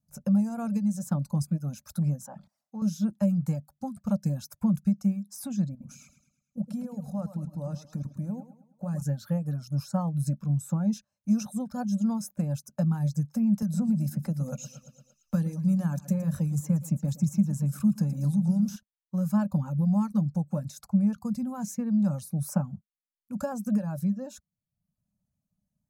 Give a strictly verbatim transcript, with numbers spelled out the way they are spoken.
a maior organização de consumidores portuguesa. Hoje, em D E C ponto proteste ponto pt, sugerimos: o que é o rótulo ecológico europeu, quais as regras dos saldos e promoções e os resultados do nosso teste a mais de trinta desumidificadores. Para eliminar terra, insetos e pesticidas em fruta e legumes, lavar com água morna um pouco antes de comer continua a ser a melhor solução. No caso de grávidas,